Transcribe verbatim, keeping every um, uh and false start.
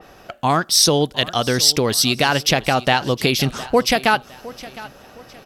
aren't sold at other stores. So you got to check out that location or check out